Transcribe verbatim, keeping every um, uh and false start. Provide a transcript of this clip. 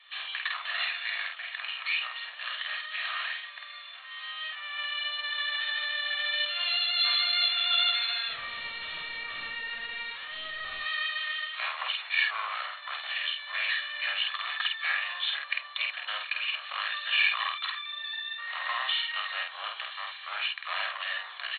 become heavier because of something I left behind. I wasn't sure whether his rare musical experience had been deep enough to survive the shock. The loss of that wonderful first violin that